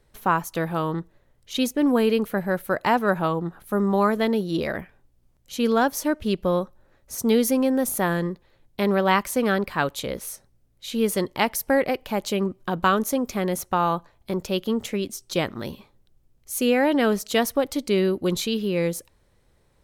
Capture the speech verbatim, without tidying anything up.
foster home. She's been waiting for her forever home for more than a year. She loves her people, snoozing in the sun and relaxing on couches. She is an expert at catching a bouncing tennis ball and taking treats gently. Sierra knows just what to do when she hears,